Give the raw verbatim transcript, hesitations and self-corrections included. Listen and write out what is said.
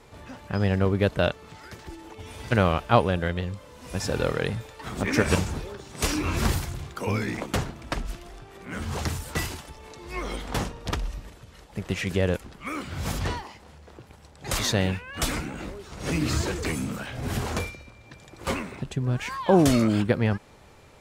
I mean, I know we got that. Oh, no, Outlander, I mean. I said that already. I'm tripping. I think they should get it. Just saying. Not too much. Oh, got me on.